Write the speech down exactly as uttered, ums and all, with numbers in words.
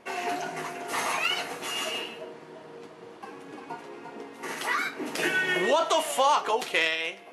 What the fuck? Okay.